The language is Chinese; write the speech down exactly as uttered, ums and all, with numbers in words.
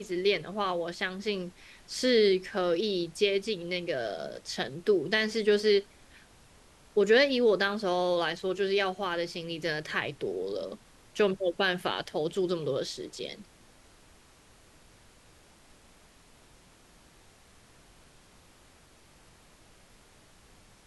一直练的话，我相信是可以接近那个程度，但是就是我觉得以我当时候来说，就是要花的心力真的太多了，就没有办法投注这么多的时间。